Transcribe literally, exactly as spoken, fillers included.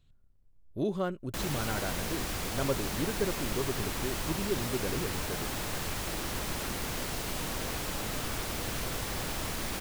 Wuhan உச்சி மாநாடானது நமது இருதரப்பு உறவுகளுக்கு புதிய உந்துதலை அளித்தது.